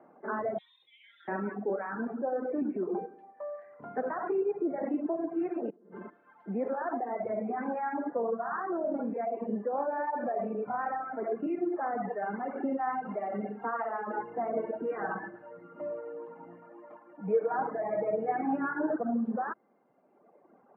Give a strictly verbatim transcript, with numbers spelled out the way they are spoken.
ada yang kurang ketujuh. Tetapi tidak dipungkiri, bila badannya yang selalu menjadi idola bagi para pecinta drama Cina dan para selebritas. Bila badannya yang kembali